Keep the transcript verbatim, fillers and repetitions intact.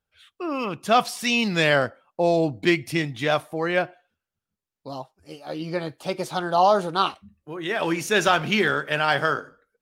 Ooh, tough scene there, old Big Ten Jeff for you. Well, are you going to take his one hundred dollars or not? Well, yeah. Well, he says, I'm here, and I heard.